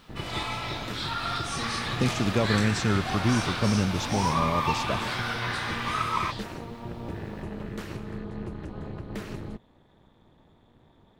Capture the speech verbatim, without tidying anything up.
Thanks to the governor and Senator Perdue for coming in this morning on all this stuff.